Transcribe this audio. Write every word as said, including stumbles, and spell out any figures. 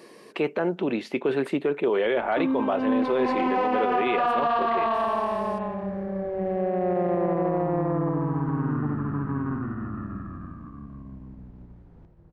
qué tan turístico es el sitio al que voy a viajar y con base en eso decidir el número de días, ¿no? Porque